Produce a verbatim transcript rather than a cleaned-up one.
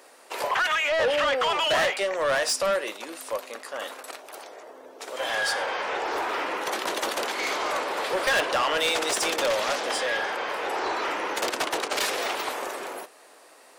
Friendly airstrike on the way! Back in where I started, you fucking cunt. What an asshole. We're kind of dominating this team though, I have to say.